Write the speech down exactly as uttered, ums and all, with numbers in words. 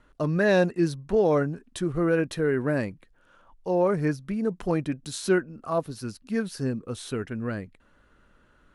a man is born to hereditary rank, or has been appointed to certain offices gives him a certain rank.